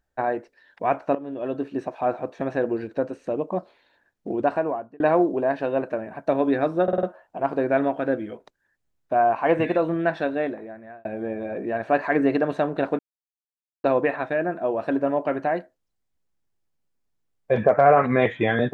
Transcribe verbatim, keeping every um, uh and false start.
عادي. وقعدت طلب منه، قال له ضيف لي صفحه تحط فيها مثلا البروجكتات السابقه، ودخل وعدلها ولقاها شغاله تمام، حتى وهو بيهزر انا هاخد يا جدعان الموقع ده بيعه. فحاجه زي كده اظن انها شغاله يعني. يعني في حاجه زي كده مثلا ممكن اخدها وابيعها فعلا، او اخلي ده الموقع بتاعي. انت فعلا ماشي يعني.